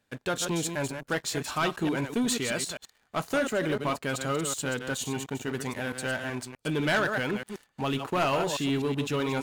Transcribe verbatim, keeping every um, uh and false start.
a Dutch news and Brexit haiku enthusiast, our third regular podcast host, uh, Dutch news contributing editor and an American, Molly Quell. She will be joining us